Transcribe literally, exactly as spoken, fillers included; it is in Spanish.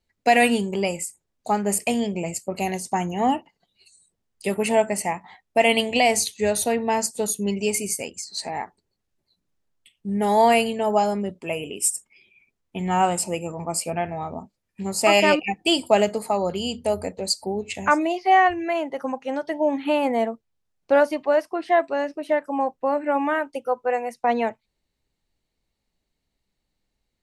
pero en inglés, cuando es en inglés, porque en español yo escucho lo que sea, pero en inglés yo soy más dos mil dieciséis, o sea, no he innovado mi playlist en nada de eso de que con canciones nuevas. No sé, Porque a, a ti, ¿cuál es tu favorito que tú a escuchas? mí realmente como que no tengo un género, pero si puedo escuchar, puedo escuchar como pop romántico, pero en español.